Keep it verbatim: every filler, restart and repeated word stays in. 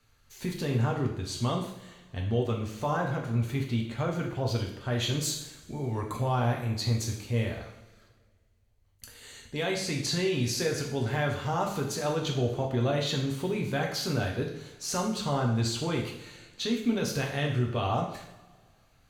fifteen hundred this month, and more than five hundred fifty COVID-positive patients will require intensive care. The A C T says it will have half its eligible population fully vaccinated sometime this week. Chief Minister Andrew Barr